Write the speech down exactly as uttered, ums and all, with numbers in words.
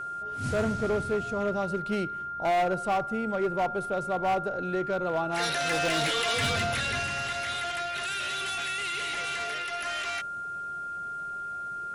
कर्म करो से शोहरत हासिल की और साथ ही मैयत वापस फैसलाबाद लेकर रवाना हो गए हैं।